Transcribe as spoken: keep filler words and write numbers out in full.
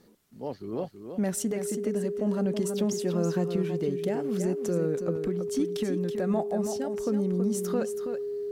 Bonjour. Merci d'accepter de répondre à nos questions sur Radio Judaïka. Vous êtes homme politique, notamment ancien Premier ministre